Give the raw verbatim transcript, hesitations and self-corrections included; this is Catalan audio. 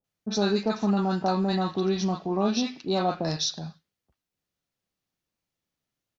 Es dedica fonamentalment al turisme ecològic i a la pesca.